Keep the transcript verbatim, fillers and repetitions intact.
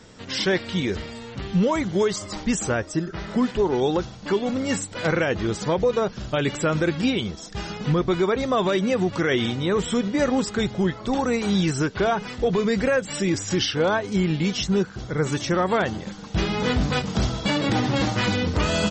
Шакир. Мой гость – писатель, культуролог, колумнист «Радио Свобода» Александр Генис. Мы поговорим о войне в Украине, о судьбе русской культуры и языка, об эмиграции в США и личных разочарованиях.